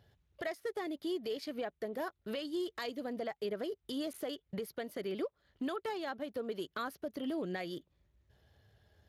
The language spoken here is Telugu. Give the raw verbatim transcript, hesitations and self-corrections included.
ప్రస్తుతానికి దేశవ్యాప్తంగా వెయ్యి ఐదు వందల ఇరవై ఈఎస్ఐ డిస్పెన్సరీలు, నూట యాభై తొమ్మిది ఆస్పత్రులు ఉన్నాయి.